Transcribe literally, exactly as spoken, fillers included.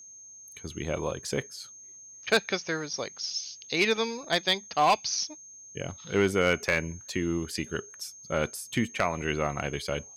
Because we had like six. Because there was like eight of them, I think, tops. Yeah, it was a uh, ten, two secrets, uh, two challengers on either side.